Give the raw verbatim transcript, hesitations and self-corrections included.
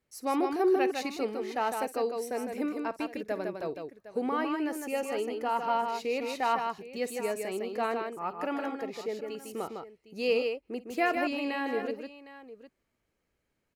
स्वमुखं रक्षितुं शासकौ सन्धिम् अपि कृतवन्तौ, हुमायूनस्य सैनिकाः शेर् शाह् इत्यस्य सैनिकान् आक्रमणं करिष्यन्ति स्म, ये मिथ्याभयेन निवृत्ताः।